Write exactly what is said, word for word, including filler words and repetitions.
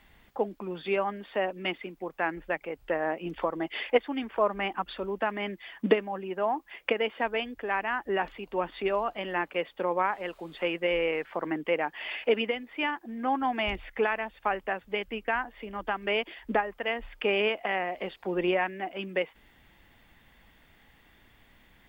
conclusions més importants d'aquest informe. És un informe absolutament demolidor que deixa ben clara la situació en la que es troba el Consell de Formentera. Evidència no només clares faltes d'ètica, sinó també d'altres que eh, es podrien investigar.